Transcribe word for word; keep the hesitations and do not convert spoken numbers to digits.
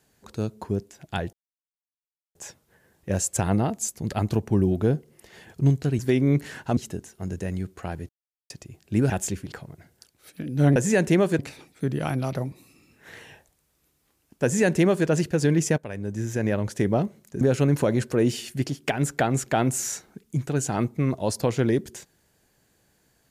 Doktor Kurt Alt. Er ist Zahnarzt und Anthropologe und unterrichtet. Deswegen haben wir an der Danube Private University. Lieber, herzlich willkommen. Vielen Dank. Das ist ja ein Thema für, für die Einladung. Das ist ja ein Thema, für das ich persönlich sehr brenne, dieses Ernährungsthema. Das haben wir ja schon im Vorgespräch wirklich ganz, ganz, ganz interessanten Austausch erlebt.